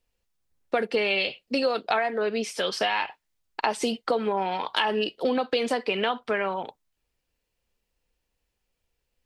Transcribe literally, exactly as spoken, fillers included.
Porque, digo, ahora lo he visto, o sea, así como al uno piensa que no, pero